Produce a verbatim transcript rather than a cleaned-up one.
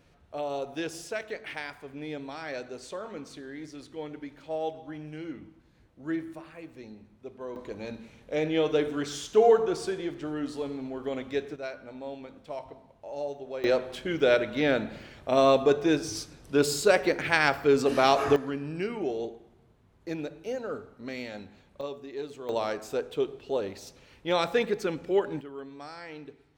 Uh, this second half of Nehemiah, the sermon series, is going to be called Renew, reviving the broken. And, and you know, they've restored the city of Jerusalem, and we're going to get to that in a moment and talk all the way up to that again. Uh, but this, this second half is about the renewal in the inner man of the Israelites that took place. You know, I think it's important to remind